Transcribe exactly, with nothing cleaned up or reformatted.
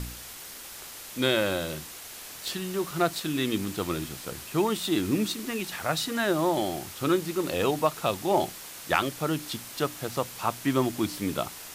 네, 칠육일칠님이 문자 보내주셨어요. 효은씨 음식 얘기 잘하시네요. 저는 지금 애호박하고 양파를 직접 해서 밥 비벼 먹고 있습니다.